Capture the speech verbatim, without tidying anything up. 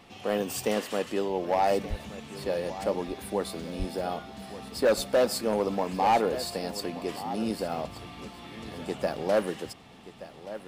Brandon's stance might be a little wide. See how he had trouble get forcing the knees out. See how Spence is going with a more moderate stance so he can get his knees out and get that leverage. Get that leverage.